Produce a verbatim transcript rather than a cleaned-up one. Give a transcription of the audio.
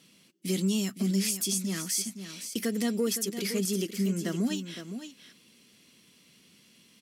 Вернее, он их стеснялся. И когда гости приходили к ним домой,